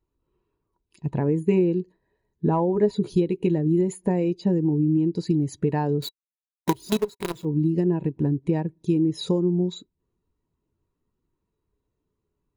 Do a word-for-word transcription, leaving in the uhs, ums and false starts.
A través de él, la obra sugiere que la vida está hecha de movimientos inesperados, de giros que nos obligan a replantear quiénes somos